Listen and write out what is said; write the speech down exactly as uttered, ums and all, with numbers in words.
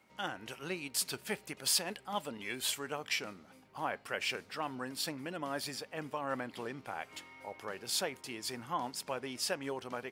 and leads to fifty percent oven use reduction. High-pressure drum rinsing minimises environmental impact. Operator safety is enhanced by the semi-automatic